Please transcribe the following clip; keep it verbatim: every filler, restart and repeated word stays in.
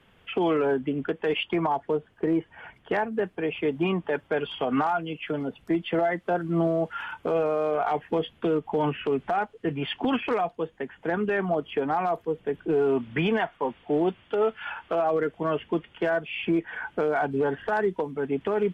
din câte știm, a fost scris chiar de președinte personal, niciun speechwriter nu uh, a fost consultat. Discursul a fost extrem de emoțional, a fost uh, bine făcut, uh, au recunoscut chiar și uh, adversarii, competitorii